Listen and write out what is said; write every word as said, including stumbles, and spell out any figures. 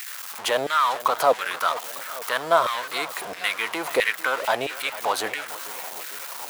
जेन्ना हांव कथा बरयतां तेन्ना हांव एक नेगेटिव्ह कॅरेक्टर आनी एक पॉझिटिव्ह